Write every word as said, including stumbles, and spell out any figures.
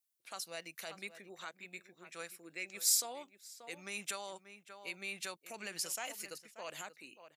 trustworthy, can make people happy, make people joyful, then you've solved a major, a major problem in society because people are happy.